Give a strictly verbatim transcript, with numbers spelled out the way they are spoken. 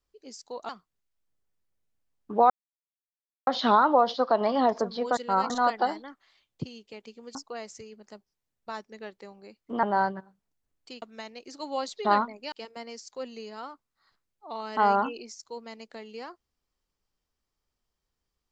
इसको आ, वॉश, हाँ वॉश तो करना ही, हर अच्छा सब्जी का मुझे लगा खाना होता करना है है। ना। ठीक है ठीक है, मुझे इसको ऐसे ही मतलब बाद में करते होंगे। ना ना ना। ठीक, अब मैंने इसको वॉश भी अच्छा। करना है क्या? क्या मैंने इसको लिया और ये हाँ। इसको मैंने कर लिया।